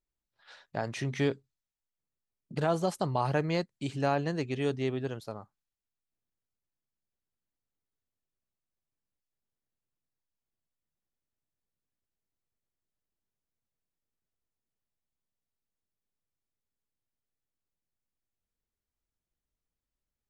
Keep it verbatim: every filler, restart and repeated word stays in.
Yani çünkü biraz da aslında mahremiyet ihlaline de giriyor diyebilirim sana.